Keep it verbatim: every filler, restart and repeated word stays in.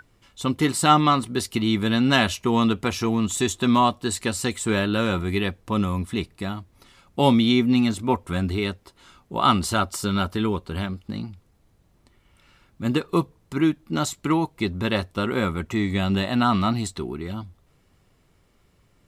som tillsammans beskriver en närstående persons systematiska sexuella övergrepp på en ung flicka, omgivningens bortvändhet och ansatserna till återhämtning. Men det uppbrutna språket berättar övertygande en annan historia.